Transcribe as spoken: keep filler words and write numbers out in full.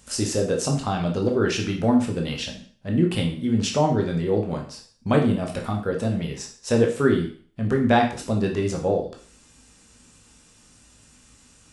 He said that sometime a deliverer should be born for the nation, a new king even stronger than the old ones, mighty enough to conquer its enemies, set it free, and bring back the splendid days of old.